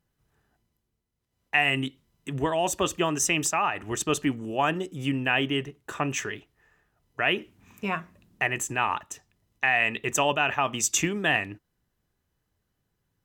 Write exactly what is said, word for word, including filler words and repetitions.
And we're all supposed to be on the same side. We're supposed to be one united country, right? Yeah. And it's not. And it's all about how these two men